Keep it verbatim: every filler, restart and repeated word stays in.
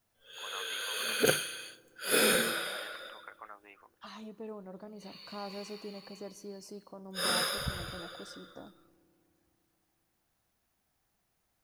Con audífonos. Toca con audífonos. Ay, pero uno organizar casa, eso tiene que ser sí o sí, con un bafle, con alguna cosita.